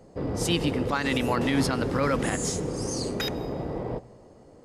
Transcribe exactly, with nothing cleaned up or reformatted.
See if you can find any more news on the Protopets.